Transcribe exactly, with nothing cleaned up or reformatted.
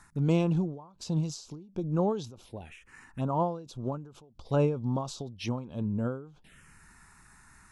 The man who walks in his sleep ignores the flesh and all its wonderful play of muscle, joint, and nerve.